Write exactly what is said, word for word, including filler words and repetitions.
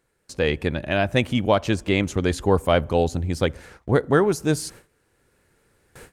mistake. And and I think he watches games where they score five goals, and he's like, where where was this